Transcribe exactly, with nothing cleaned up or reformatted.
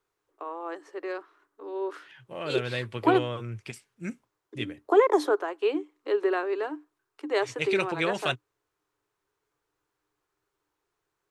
Oh, en serio. Uf. Oh, ¿Y también hay Pokémon que... ¿Mm? Dime. ¿Cuál era su ataque? ¿El de la vela? ¿Qué te hace? Es que los Pokémon fan...